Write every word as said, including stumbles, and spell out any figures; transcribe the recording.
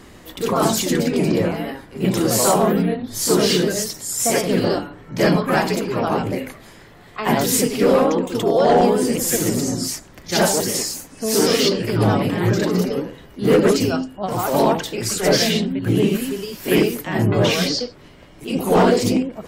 to constitute India into a sovereign, socialist, secular, democratic republic, and to secure to all its citizens justice, social, economic, and political, liberty of thought, expression, belief, faith, and worship, equality of